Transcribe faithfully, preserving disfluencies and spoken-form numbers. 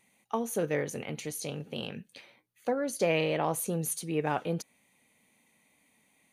Also, there's an interesting theme. Thursday, it all seems to be about